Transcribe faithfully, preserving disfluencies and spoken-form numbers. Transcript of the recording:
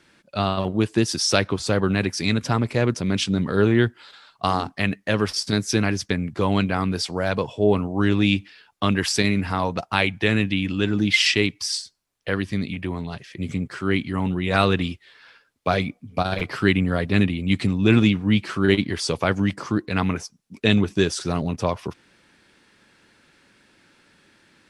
uh, with this is Psycho Cybernetics and Atomic Habits. I mentioned them earlier. Uh, and ever since then, I just been going down this rabbit hole and really understanding how the identity literally shapes everything that you do in life. And you can create your own reality by by creating your identity, and you can literally recreate yourself. I've recreated, and I'm going to end with this because I don't want to talk for